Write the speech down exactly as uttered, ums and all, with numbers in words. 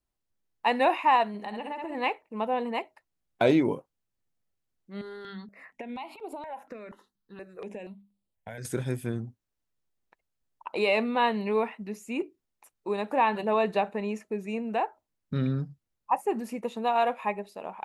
نروح نروح ناكل هناك في المطعم اللي هناك. ايوه. امم طب ماشي، بس انا اختار الاوتيل. عايز تروحي فين؟ يا اما نروح دوسيت وناكل عند اللي هو الجابانيز كوزين ده. امم. حاسه دوسيت عشان ده اقرب حاجه بصراحه.